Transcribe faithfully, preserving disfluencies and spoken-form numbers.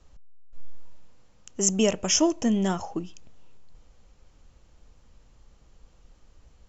сбер пошел ты нахуй